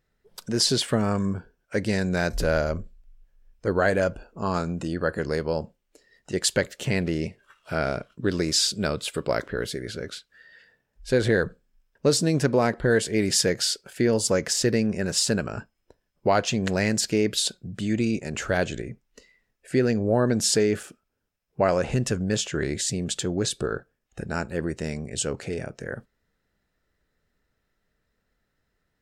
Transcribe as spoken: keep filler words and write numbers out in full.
This is from, again, that uh, the write-up on the record label, the Expect Candy uh, release notes for Black Paris eighty-six. It says here, listening to Black Paris eighty-six feels like sitting in a cinema, watching landscapes, beauty, and tragedy, feeling warm and safe while a hint of mystery seems to whisper that not everything is okay out there.